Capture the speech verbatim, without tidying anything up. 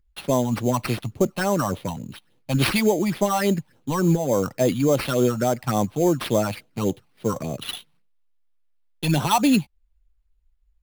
phones wants us to put down our phones. And to see what we find, learn more at uscellular.com forward slash built for us. In the hobby,